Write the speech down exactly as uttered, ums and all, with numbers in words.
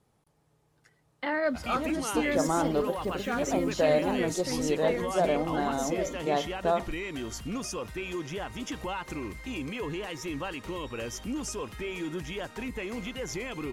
Sto chiamando perché praticamente mi hanno chiesto di realizzare una schietta de prêmios no sorteio dia vinte e quatro e mil reais em vale compras no sorteio do dia trinta e um de dezembro.